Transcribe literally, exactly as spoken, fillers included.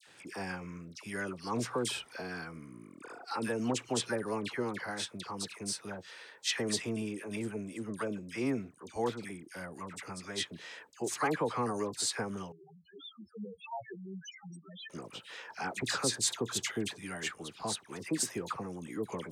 um, the Earl of Longford, um, and then much, much later on, Kieran Carson, Thomas Kinsella, Seamus Heaney, and even even Brendan Behan reportedly uh, wrote a translation. But Frank O'Connor wrote the seminal of it, uh, because it stuck as true to the Irish one as possible. I think it's the O'Connor one that you're quoting.